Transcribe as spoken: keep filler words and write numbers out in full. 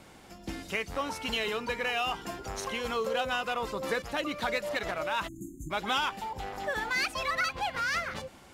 結婚式には呼んでくれよ。地球の裏側だろうと絶対に駆けつけるからな。マクマ。